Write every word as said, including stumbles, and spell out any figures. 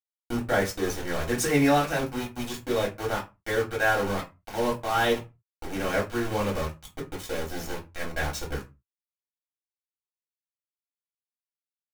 food prices in your life. It's, and a lot of times we, we just feel like we're not prepared for that or we're not qualified. You know, every one of us, Scripture says, is an ambassador.